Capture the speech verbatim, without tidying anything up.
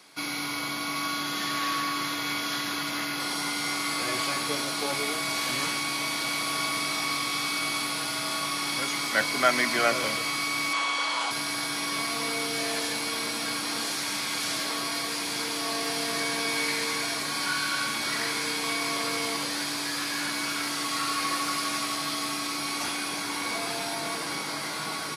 Meg tudnám még billenteni?